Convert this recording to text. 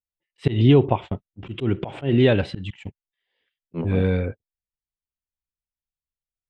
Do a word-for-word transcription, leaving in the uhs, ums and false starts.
C'est lié au parfum, ou plutôt le parfum est lié à la séduction. Ouais. Heu